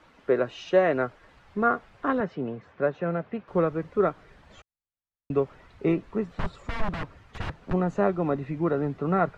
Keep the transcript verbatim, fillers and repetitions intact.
per la scena, ma alla sinistra c'è una piccola apertura sul fondo e questo sfondo c'è una sagoma di figura dentro un arco.